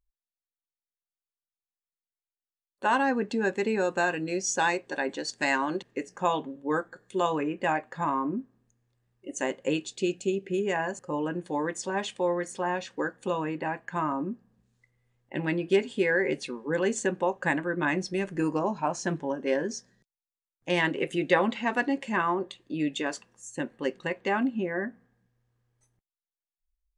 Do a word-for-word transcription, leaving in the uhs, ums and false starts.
Thought I would do a video about a new site that I just found. It's called workflowy dot com. It's at H T T P S colon forward slash forward slash workflowy dot com. And when you get here, it's really simple. Kind of reminds me of Google, how simple it is. And if you don't have an account, you just simply click down here.